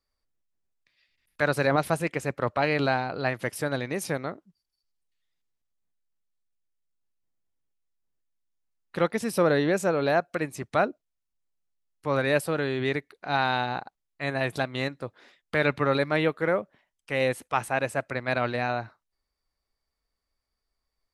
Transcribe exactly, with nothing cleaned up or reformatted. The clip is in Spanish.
Pero sería más fácil que se propague la, la infección al inicio, ¿no? Creo que si sobrevives a la oleada principal, podrías sobrevivir a, en aislamiento. Pero el problema yo creo que es pasar esa primera oleada.